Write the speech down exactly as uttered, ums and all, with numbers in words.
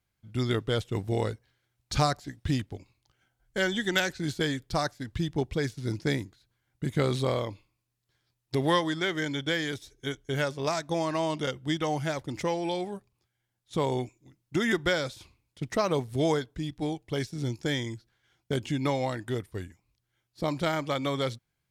do their best to avoid toxic people. And you can actually say toxic people, places, and things, because uh, the world we live in today, is it, it has a lot going on that we don't have control over. So do your best to try to avoid people, places, and things that you know aren't good for you. Sometimes I know that's